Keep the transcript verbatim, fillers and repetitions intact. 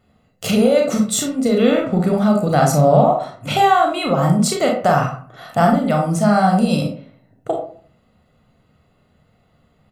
개구충제를 복용하고 나서 폐암이 완치됐다라는 영상이